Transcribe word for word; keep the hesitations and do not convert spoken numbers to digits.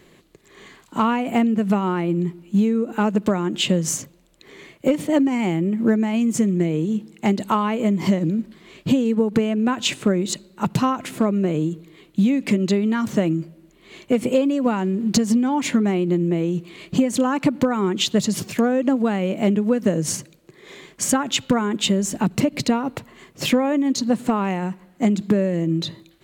I am the vine, you are the branches. If a man remains in me, and I in him, he will bear much fruit. Apart from me, you can do nothing. If anyone does not remain in me, he is like a branch that is thrown away and withers. Such branches are picked up, thrown into the fire, and burned.